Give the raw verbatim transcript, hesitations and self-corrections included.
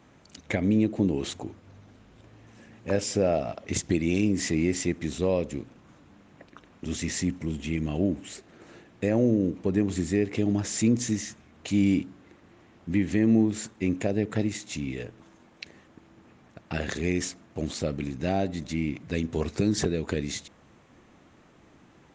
caminha conosco. Essa experiência e esse episódio dos discípulos de Emaús é um, podemos dizer que é uma síntese que vivemos em cada Eucaristia. A responsabilidade de, da importância da Eucaristia.